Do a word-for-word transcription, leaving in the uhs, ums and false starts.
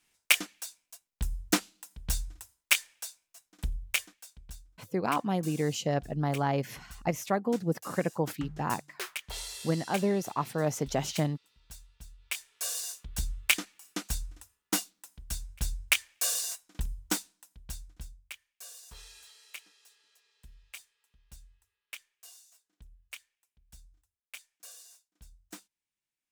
Throughout my leadership and my life, I've struggled with critical feedback. When others offer a suggestion,